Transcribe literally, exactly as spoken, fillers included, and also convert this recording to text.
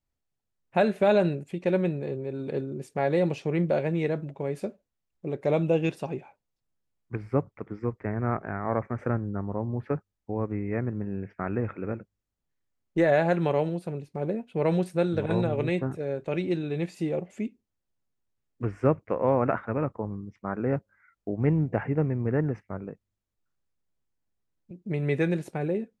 هل فعلا في كلام ان ان ال- الاسماعيليه مشهورين باغاني راب كويسه، ولا الكلام ده غير صحيح؟ بالظبط بالظبط، يعني انا اعرف مثلا مروان موسى، هو بيعمل من الاسماعيليه، خلي بالك. يا هل مروان موسى من الاسماعيليه؟ مش مروان موسى ده اللي غنى مروان اغنيه موسى آه، طريق اللي نفسي اروح فيه؟ بالظبط، اه لا خلي بالك، هو من الاسماعيليه، ومن تحديدا من ميدان الاسماعيليه. من ميدان الاسماعيليه؟